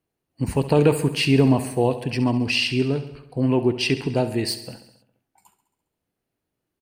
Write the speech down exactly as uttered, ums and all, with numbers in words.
Um fotógrafo tira uma foto de uma mochila com o logotipo da Vespa.